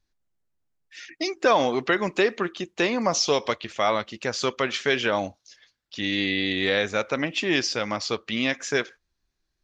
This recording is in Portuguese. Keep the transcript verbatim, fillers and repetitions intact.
Então, eu perguntei porque tem uma sopa que falam aqui que é sopa de feijão, que é exatamente isso, é uma sopinha que você